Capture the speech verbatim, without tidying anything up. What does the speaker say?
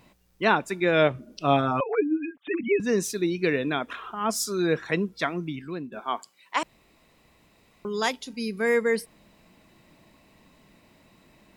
呀，这个呃，我最近认识了一个人呢、啊，他是很讲理论的哈。I like to be very very